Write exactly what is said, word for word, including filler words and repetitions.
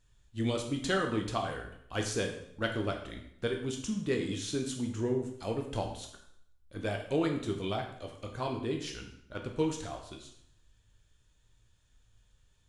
You must be terribly tired, I said, recollecting that it was two days since we drove out of Tomsk, and that owing to the lack of accommodation at the post houses,